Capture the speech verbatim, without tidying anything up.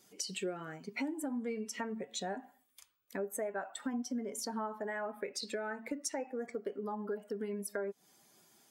to dry. Depends on room temperature. I would say about twenty minutes to half an hour for it to dry. Could take a little bit longer if the room's very